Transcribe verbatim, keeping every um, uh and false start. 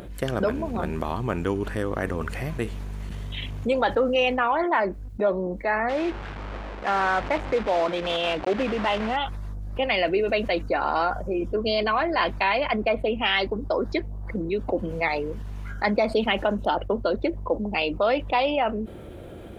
Chắc là mình, mình bỏ mình đu theo idol khác đi. Nhưng mà tôi nghe nói là gần cái uh, festival này nè của VPBank á, cái này là VPBank tài trợ, thì tôi nghe nói là cái Anh Trai Say Hi cũng tổ chức hình như cùng ngày, Anh Trai Say Hi concert cũng tổ chức cùng ngày với cái um,